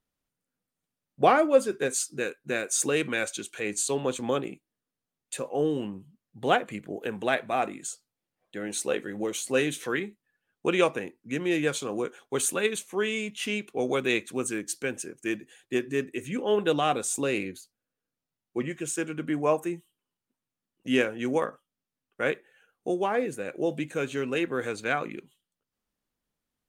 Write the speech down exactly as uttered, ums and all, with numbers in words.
Why was it that, that, that slave masters paid so much money to own black people and black bodies during slavery? Were slaves free? What do y'all think? Give me a yes or no. Were, were slaves free, cheap, or were they, was it expensive? Did, did, did, if you owned a lot of slaves, were you considered to be wealthy? Yeah, you were, right? Well, why is that? Well, because your labor has value.